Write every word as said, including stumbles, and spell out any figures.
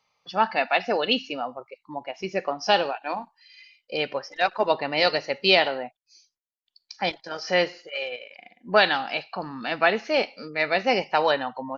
Yo más que me parece buenísima, porque es como que así se conserva, ¿no? Eh, pues si no es como que medio que se pierde. Entonces, eh, bueno, es como, me parece, me parece que está bueno como